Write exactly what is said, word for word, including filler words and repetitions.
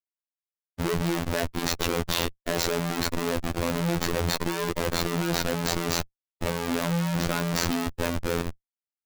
When you practice church, S M U School of Economics and School of Civil Sciences, Ouyang Fancy Temple.